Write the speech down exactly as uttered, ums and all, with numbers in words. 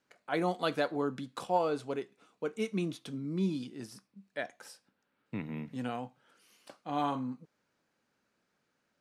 I don't like that word because what it what it means to me is X. Mm-hmm. You know? Um,